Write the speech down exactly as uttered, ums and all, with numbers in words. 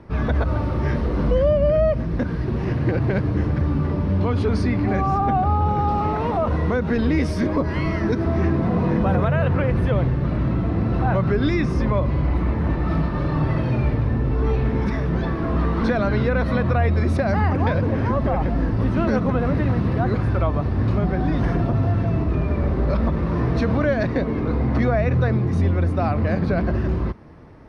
Motion sickness. Ma è bellissimo. Guarda, guarda le proiezioni. Guarda. Ma bellissimo. Cioè la migliore flat ride di sempre. Eh, guarda che roba. Ti giuro che ho completamente dimenticato questa roba. Ma è bellissimo. C'è pure più airtime di Silver Star, eh? Cioè